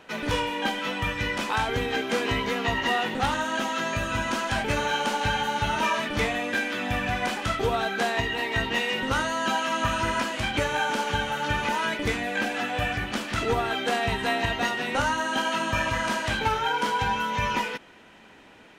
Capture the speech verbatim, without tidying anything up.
I really couldn't give a fuck. I don't care what they think of me. I don't care what they say about me.